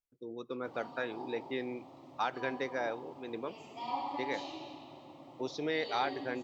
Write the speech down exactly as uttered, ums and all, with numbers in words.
तो वो तो मैं करता ही हूँ, लेकिन आठ घंटे का है वो मिनिमम। ठीक है। उसमें आठ घंटे